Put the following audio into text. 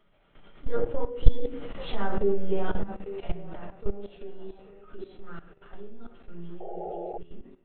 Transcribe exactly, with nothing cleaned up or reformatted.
Nopoti, Shabuya, and Datu Shri Krishna. Are you not familiar with these names?